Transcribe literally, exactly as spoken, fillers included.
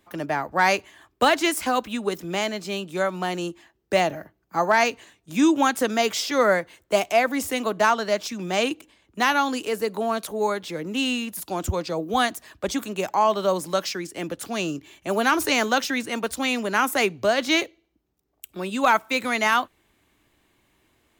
talking about, right? Budgets help you with managing your money better. All right. You want to make sure that every single dollar that you make, not only is it going towards your needs, it's going towards your wants, but you can get all of those luxuries in between. And when I'm saying luxuries in between, when I say budget, when you are figuring out